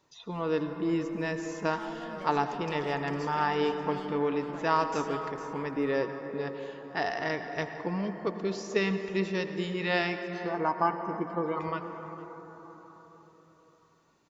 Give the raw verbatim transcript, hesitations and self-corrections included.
Nessuno del business alla fine viene mai colpevolizzato perché, come dire, eh, è, è- è comunque più semplice dire che la parte di programmazione